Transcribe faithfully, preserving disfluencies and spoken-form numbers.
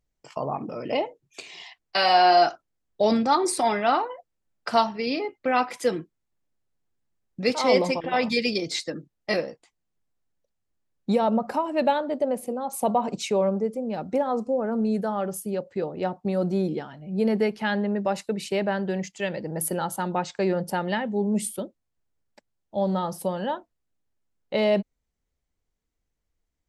falan böyle. Ee, ondan sonra kahveyi bıraktım ve çaya Allah tekrar Allah. geri geçtim. Evet. Ya ama kahve bende de mesela sabah içiyorum dedim ya, biraz bu ara mide ağrısı yapıyor. Yapmıyor değil yani. Yine de kendimi başka bir şeye ben dönüştüremedim. Mesela sen başka yöntemler bulmuşsun ondan sonra. Ee,